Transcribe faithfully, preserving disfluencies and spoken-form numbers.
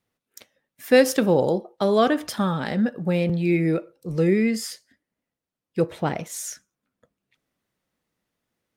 First of all, a lot of time when you lose your place